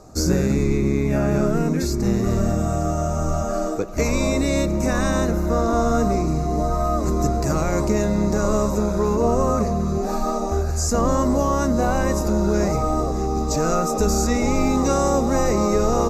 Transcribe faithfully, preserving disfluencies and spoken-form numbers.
Say I understand, but ain't it kind of funny at the dark end of the road that someone lights the way with just a single ray of